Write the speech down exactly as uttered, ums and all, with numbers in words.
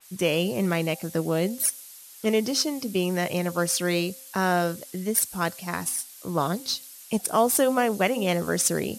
day in my neck of the woods. In addition to being the anniversary of this podcast launch, it's also my wedding anniversary.